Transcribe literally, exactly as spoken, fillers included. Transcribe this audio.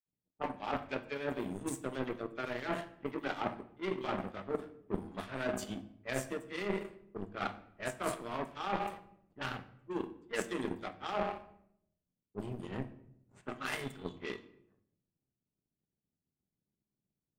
हम बात करते रहे तो यही समय निकलता रहेगा, लेकिन मैं आपको एक बात बता दूं, तो महाराज जी ऐसे थे, उनका ऐसा स्वभाव था, जहां जो जैसे मिलता था वही में समाहित होके